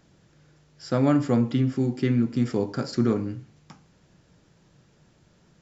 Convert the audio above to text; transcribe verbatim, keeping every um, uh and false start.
someone from Thimphu came looking for Katsudon